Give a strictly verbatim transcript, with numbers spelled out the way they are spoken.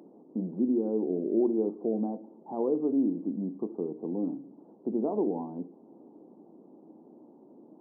in video or audio format, however it is that you prefer to learn. Because otherwise,